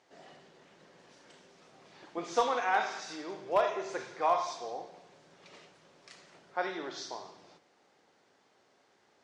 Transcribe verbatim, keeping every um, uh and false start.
When someone asks you, what is the gospel? How do you respond?